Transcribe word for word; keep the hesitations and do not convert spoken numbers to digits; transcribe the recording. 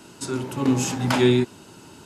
Tunus, Libya'yı